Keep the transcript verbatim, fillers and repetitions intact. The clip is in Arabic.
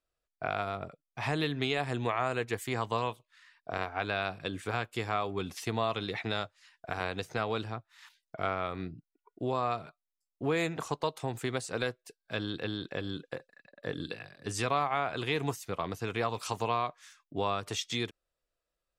هل المياه المعالجة فيها ضرر على الفاكهة والثمار اللي احنا نتناولها؟ ووين خططهم في مسألة الزراعة الغير مثمرة مثل الرياض الخضراء وتشجير